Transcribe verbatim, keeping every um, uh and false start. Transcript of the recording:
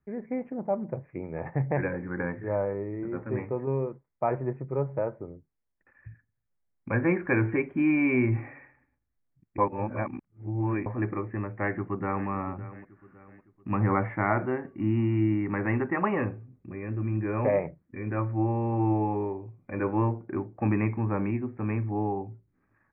Por isso que a gente não tá muito afim, né? Verdade, verdade. E aí tem Exatamente. todo parte desse processo, né? Mas é isso, cara. Eu sei que. Bom, é, vou- eu falei pra você mais tarde, eu vou dar uma, uma relaxada. E mas ainda tem amanhã. Amanhã, domingão, Tem. eu ainda vou. Ainda vou. Eu combinei com os amigos também, vou.